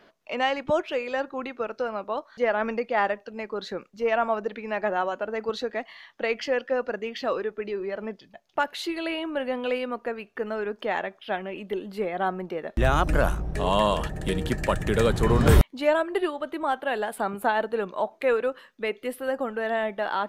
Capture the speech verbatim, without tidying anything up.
എന്നാൽ ഇപ്പോൾ ട്രെയിലർ കൂടി പുറത്തു വന്നപ്പോൾ ജയറാമിന്റെ ക്യാരക്ടറിനെ കുറിച്ചും ജയറാം അവതരിപ്പിക്കുന്ന കഥാപാത്രത്തെക്കുറിച്ചൊക്കെ പ്രേക്ഷകർക്ക് പ്രതീക്ഷ ഒരു പിടി ഉയർന്നിട്ടുണ്ട്. പക്ഷികളെയും മൃഗങ്ങളെയും ഒക്കെ വിൽക്കുന്ന ഒരു ക്യാരക്ടറാണ് ഇതിൽ ജയറാമിന്റേത്. ജയറാമിന്റെ രൂപത്തിൽ മാത്രമല്ല സംസാരത്തിലും ഒക്കെ ഒരു വ്യത്യസ്തത കൊണ്ടുവരാനായിട്ട് ആ